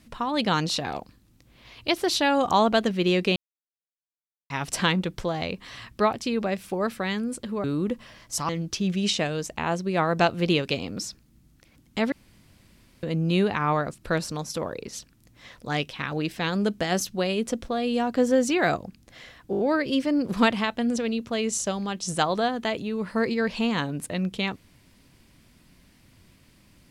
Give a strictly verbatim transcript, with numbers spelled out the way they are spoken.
Polygon Show. It's a show all about the video game have time to play, brought to you by four friends who are food, sauce, and T V shows as we are about video games. Every a new hour of personal stories, like how we found the best way to play Yakuza Zero, or even what happens when you play so much Zelda that you hurt your hands and can't